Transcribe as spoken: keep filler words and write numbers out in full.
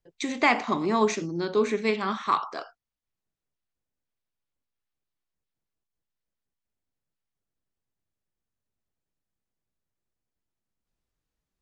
就是带朋友什么的都是非常好的。